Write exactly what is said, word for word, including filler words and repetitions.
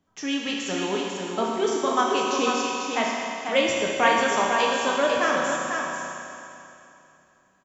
Three weeks ago, a few supermarket chains have raised the prices of eggs several times.